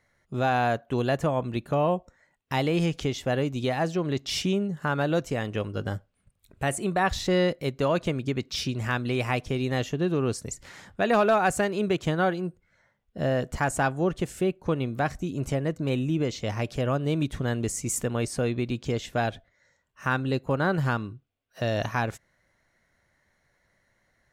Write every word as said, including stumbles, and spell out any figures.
و دولت آمریکا علیه کشورهای دیگه از جمله چین حملاتی انجام دادن. پس این بخش ادعا که میگه به چین حمله هکری نشده درست نیست. ولی حالا اصلا این به کنار، این تصور که فکر کنیم وقتی اینترنت ملی بشه هکرها نمیتونن به سیستم‌های سایبری کشور حمله کنن هم حرف